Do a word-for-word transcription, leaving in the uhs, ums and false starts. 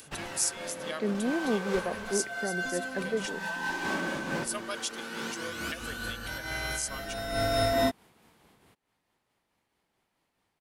The new movie about food promises a vigil. So much to enjoy everything at Sancho.